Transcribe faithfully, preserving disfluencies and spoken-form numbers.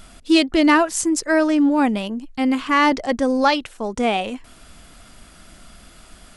He had been out since early morning and had a delightful day.